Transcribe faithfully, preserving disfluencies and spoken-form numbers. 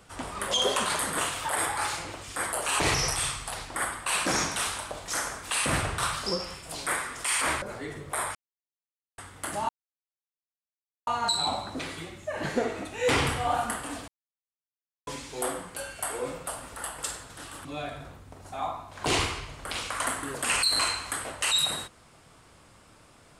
mười sáu